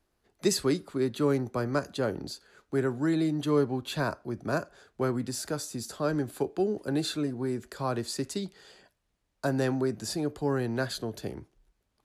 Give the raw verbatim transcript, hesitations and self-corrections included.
This week we are joined by Matt Jones. We had a really enjoyable chat with Matt where we discussed his time in football, initially with Cardiff City and then with the Singaporean national team.